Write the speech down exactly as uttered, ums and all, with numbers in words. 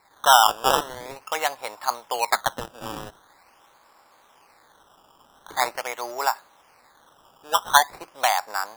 ก็ก็ยังเห็นทำตัวปกติใครจะไปรู้ล่ะว่าเขาคิดแบบนั้น